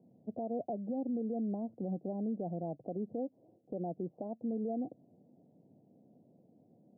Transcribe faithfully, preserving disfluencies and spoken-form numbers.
સરકારે અગિયાર million mask વહેંચવાની જાહેરાત કરી છે, જેમાંથી સાત મિલિયન